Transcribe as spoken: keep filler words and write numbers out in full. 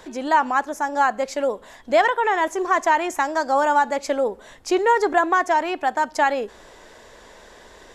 జిల్లా మాతృ సంఘ అధ్యక్షులు దేవరకొండ నరసింహాచారి, సంఘ గౌరవాధ్యక్షులు చిన్నోజు బ్రహ్మచారి, ప్రతాప్చారి